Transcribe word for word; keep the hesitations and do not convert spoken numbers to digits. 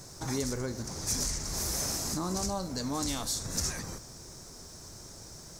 Bien, perfecto. No, no, no, demonios.